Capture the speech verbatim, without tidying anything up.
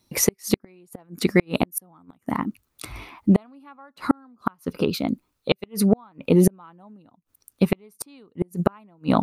sixth degree, seventh degree, and so on like that. And then we have our term classification. If it is one, it is a monomial. If it is two, it is a binomial.